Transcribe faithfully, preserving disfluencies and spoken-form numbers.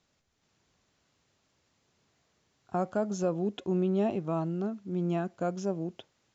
а как зовут у меня иванна меня как зовут